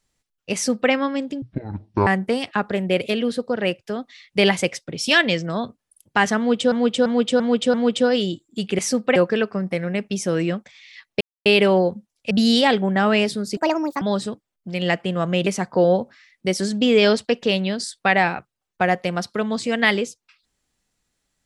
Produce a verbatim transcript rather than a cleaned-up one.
Es supremamente importante aprender el uso correcto de las expresiones, ¿no? Pasa mucho, mucho, mucho, mucho, mucho y, y creo que lo conté en un episodio, pero vi alguna vez un psicólogo muy famoso en Latinoamérica sacó de esos videos pequeños para, para temas promocionales